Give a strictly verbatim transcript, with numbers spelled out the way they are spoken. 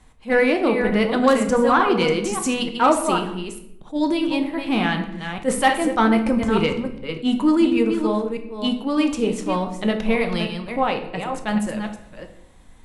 Harriet opened it and was delighted to see Elsie holding in her hand the second bonnet completed, equally beautiful, equally tasteful, and apparently quite as expensive.